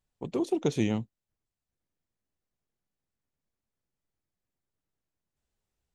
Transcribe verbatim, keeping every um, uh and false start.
¿O te gusta el quesillo?